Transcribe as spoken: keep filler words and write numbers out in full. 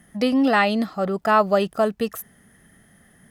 डिङ लाइनहरूका वैकल्पिक